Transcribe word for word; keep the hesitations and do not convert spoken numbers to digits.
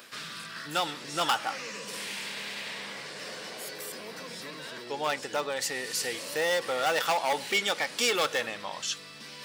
No, no mata. Como ha intentado con ese seis C, pero lo ha dejado a un piño que aquí lo tenemos.